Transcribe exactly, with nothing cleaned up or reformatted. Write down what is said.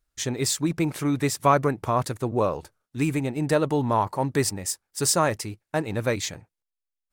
is sweeping through this vibrant part of the world, leaving an indelible mark on business, society, and innovation.